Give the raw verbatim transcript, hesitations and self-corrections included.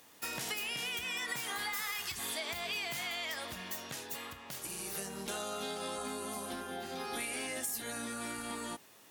feeling like yourself. Even though we're through.